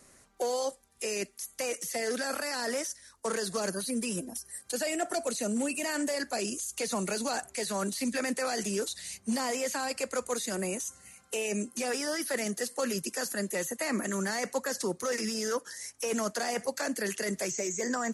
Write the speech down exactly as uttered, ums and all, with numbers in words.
o eh, te, cédulas reales o resguardos indígenas. Entonces hay una proporción muy grande del país que son, resguard- que son simplemente baldíos, nadie sabe qué proporción es. Eh, y ha habido diferentes políticas frente a ese tema. En una época estuvo prohibido, en otra época, entre el treinta y seis y el noventa